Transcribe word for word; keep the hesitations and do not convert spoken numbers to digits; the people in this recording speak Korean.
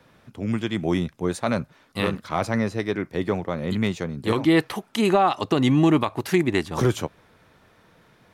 동물들이 모이, 모여 사는 그런 예. 가상의 세계를 배경으로 한 애니메이션인데요. 여기에 토끼가 어떤 임무를 받고 투입이 되죠. 그렇죠.